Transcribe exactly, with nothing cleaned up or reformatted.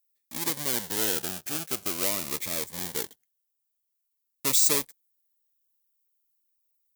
Eat of my bread, and drink of the wine which I have mingled. Forsake